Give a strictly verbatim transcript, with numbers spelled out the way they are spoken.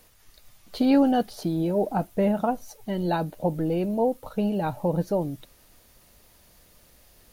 Tiu nocio aperas en la problemo pri la horizonto.